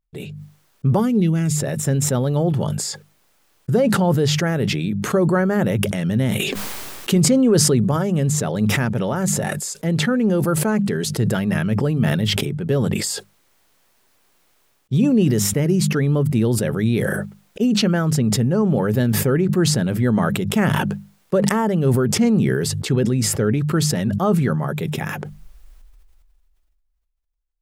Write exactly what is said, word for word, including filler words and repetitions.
buying new assets and selling old ones. They call this strategy programmatic M and A, continuously buying and selling capital assets and turning over factors to dynamically manage capabilities. You need a steady stream of deals every year, each amounting to no more than thirty percent of your market cap, but adding over ten years to at least thirty percent of your market cap.